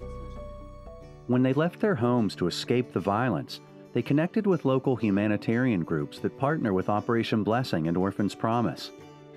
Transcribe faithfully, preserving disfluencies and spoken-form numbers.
When they left their homes to escape the violence, they connected with local humanitarian groups that partner with Operation Blessing and Orphans Promise.